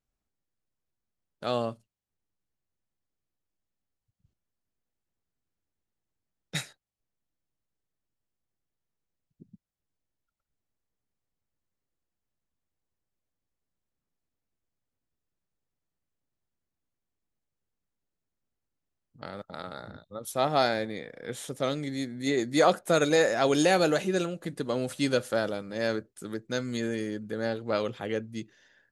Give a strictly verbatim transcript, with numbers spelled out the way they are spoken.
اه. انا انا بصراحه يعني الشطرنج دي دي دي اكتر لا او اللعبه الوحيده اللي ممكن تبقى مفيده فعلا، هي بت بتنمي الدماغ بقى والحاجات دي.